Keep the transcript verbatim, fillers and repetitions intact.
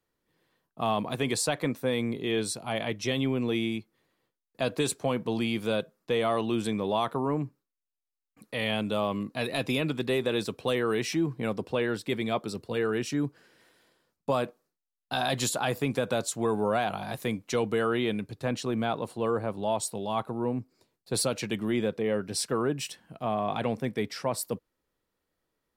Um, I think a second thing is I, I genuinely, at this point, believe that they are losing the locker room. And um, at, at the end of the day, that is a player issue. You know, the players giving up is a player issue. But I just I think that that's where we're at. I think Joe Barry and potentially Matt LaFleur have lost the locker room to such a degree that they are discouraged. Uh, I don't think they trust the